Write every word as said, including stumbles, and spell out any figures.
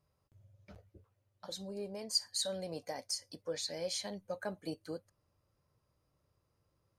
Els moviments són limitats i posseeixen poca amplitud.